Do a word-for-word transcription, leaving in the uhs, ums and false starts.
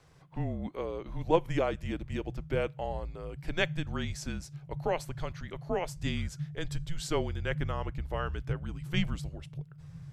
who uh, who love the idea to be able to bet on uh, connected races across the country, across days, and to do so in an economic environment that really favors the horse player.